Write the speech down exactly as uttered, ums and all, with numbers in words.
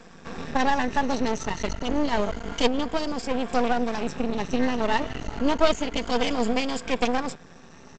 para lanzar dos mensajes. Por un lado, que no podemos seguir tolerando la discriminación laboral, no puede ser que cobremos menos, que tengamos